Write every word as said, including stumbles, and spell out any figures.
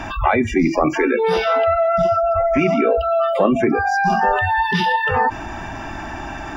iFree von Philips. Video von Philips.